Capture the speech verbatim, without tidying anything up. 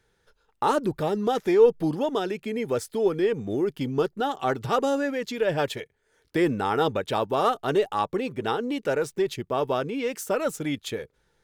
આ દુકાનમાં તેઓ પૂર્વ માલિકીની વસ્તુઓને મૂળ કિંમતના અડધા ભાવે વેચી રહ્યા છે. તે નાણાં બચાવવા અને આપણી જ્ઞાનની તરસને છિપાવવાની એક સરસ રીત છે.